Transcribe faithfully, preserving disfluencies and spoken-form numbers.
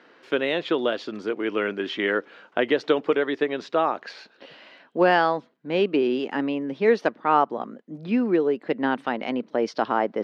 financial lessons that we learned this year, I guess don't put everything in stocks. Well, maybe. I mean, here's the problem. You really could not find any place to hide this